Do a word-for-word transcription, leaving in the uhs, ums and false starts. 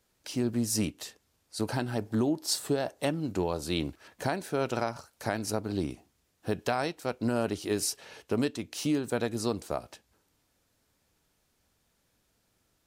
Kilby sieht, so kann hei bloß für em doorsehen, kein Fördrach, kein Sabelee. He deit, wat nötig is, damit die Kiel wieder gesund ward.